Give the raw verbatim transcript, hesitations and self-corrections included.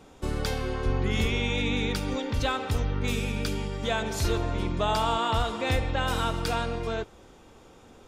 Di puncak bukit yang sepi bagai tak akan pernah